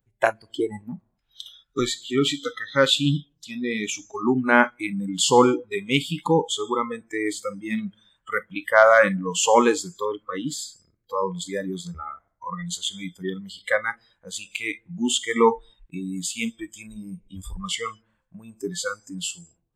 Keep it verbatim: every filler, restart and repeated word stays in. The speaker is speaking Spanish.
que tanto quieren, ¿no? Pues Hiroshi Takahashi tiene su columna en el Sol de México, seguramente es también replicada en los soles de todo el país, todos los diarios de la Organización Editorial Mexicana, así que búsquelo, eh, siempre tiene información muy interesante en su,